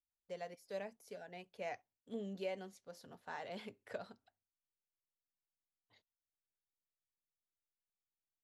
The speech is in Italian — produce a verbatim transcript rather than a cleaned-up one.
della ristorazione che unghie non si possono fare, ecco.